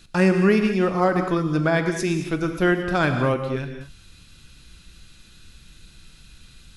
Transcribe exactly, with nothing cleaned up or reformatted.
I am reading your article in the magazine for the third time, Rodya.